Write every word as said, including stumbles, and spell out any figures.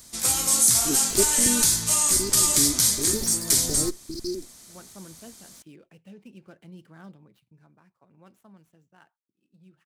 Once someone says that to you, I don't think you've got any ground on which you can come back on. Once someone says that, you